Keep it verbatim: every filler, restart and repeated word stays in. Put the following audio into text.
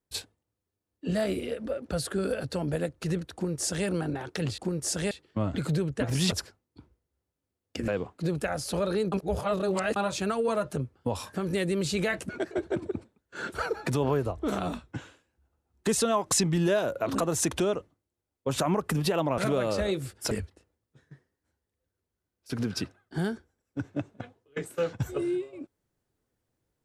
لا باسكو اتون بالك كذبت كنت صغير ما نعقلش كنت صغير الكذوب تاع كذبه الكذوب تاع الصغر غير نقول خلاص راه شنو هو راه تم فهمتني هذه ماشي كاع كذبه بيضاء. كيسيون اقسم بالله عبد القادر السيكتور واش عمرك كذبتي على مراتك؟ راك شايف كذبت كذبتي ها